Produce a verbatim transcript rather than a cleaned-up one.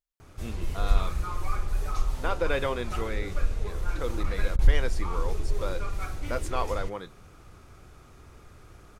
Mm-hmm. Um, not that I don't enjoy, you know, totally made up fantasy worlds, but that's not what I wanted.